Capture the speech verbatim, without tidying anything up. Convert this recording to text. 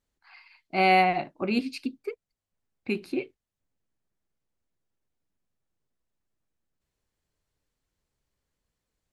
Ee, oraya hiç gittin peki?